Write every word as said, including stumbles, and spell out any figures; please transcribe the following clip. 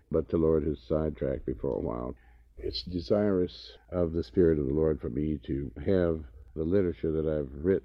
but the Lord has sidetracked me for a while. It's desirous of the Spirit of the Lord for me to have the literature that I've written